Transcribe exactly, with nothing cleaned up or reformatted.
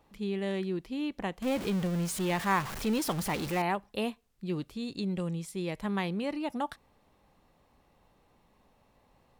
ทีเลยอยู่ที่ประเทศอินโดนีเซียค่ะทีนี้สงสัยอีกแล้วเอ๊ะอยู่ที่อินโดนีเซียทำไมไม่เรียกนก